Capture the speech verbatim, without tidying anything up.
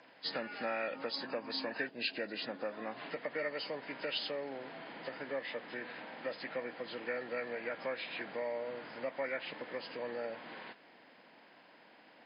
Wstępne plastikowe szklanki niż kiedyś na pewno. Te papierowe szklanki też są trochę gorsze od tych plastikowych pod względem jakości, bo w napojach się po prostu one